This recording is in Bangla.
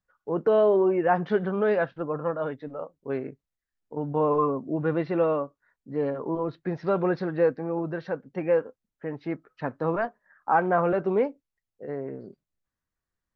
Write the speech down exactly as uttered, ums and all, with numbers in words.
ও তো ওই রাঞ্চোর জন্যই আসলে ঘটনাটা হয়েছিল। ওই ও ব- ও ভেবেছিল যে, ও প্রিন্সিপাল বলেছিল যে তুমি ওদের সাথে থেকে ফ্রেন্ডশিপ ছাড়তে হবে, আর না হলে তুমি